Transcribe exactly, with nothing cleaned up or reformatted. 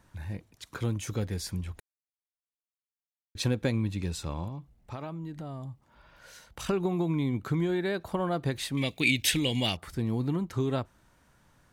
네, 그런 주가 됐으면 좋겠어요. 전에 백뮤직에서 바랍니다. 팔공공님 금요일에 코로나 백신 맞고 이틀 너무 아프더니 오늘은 덜 아프